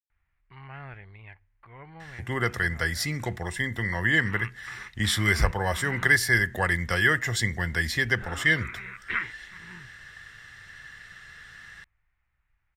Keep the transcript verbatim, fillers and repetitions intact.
Madre mía, ¿cómo me... treinta y cinco por ciento en noviembre y su desaprobación crece de cuarenta y ocho a cincuenta y siete por ciento.